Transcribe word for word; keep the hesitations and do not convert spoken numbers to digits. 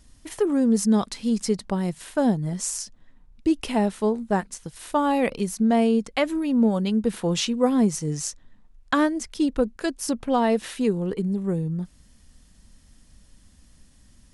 If the room is not heated by a furnace, be careful that the fire is made every morning before she rises, and keep a good supply of fuel in the room.